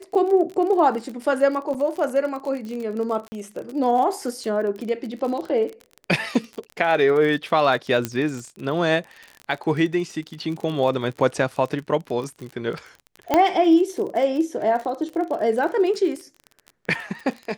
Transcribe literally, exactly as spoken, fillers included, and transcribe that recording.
como, como hobby, tipo, fazer uma, vou fazer uma corridinha numa pista. Nossa senhora, eu queria pedir pra morrer. Cara, eu ia te falar que às vezes não é a corrida em si que te incomoda, mas pode ser a falta de propósito, entendeu? É, é isso, é isso, é a falta de propósito, é exatamente isso.